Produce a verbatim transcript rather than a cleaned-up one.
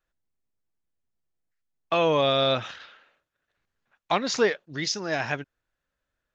Oh, uh, honestly, recently I haven't.